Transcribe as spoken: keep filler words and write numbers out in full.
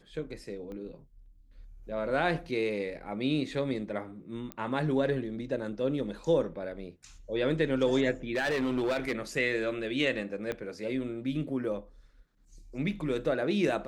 yo qué sé, boludo. La verdad es que a mí, yo mientras a más lugares lo invitan a Antonio, mejor para mí. Obviamente no lo voy a tirar en un lugar que no sé de dónde viene, ¿entendés? Pero si hay un vínculo, un vínculo de toda la vida.